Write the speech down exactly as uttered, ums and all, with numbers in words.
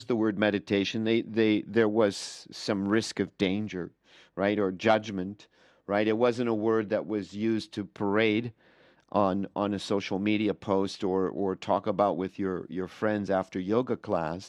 the word meditation, they, they, there was some risk of danger, right, or judgment, right? It wasn't a word that was used to parade on on a social media post or or talk about with your your friends after yoga class.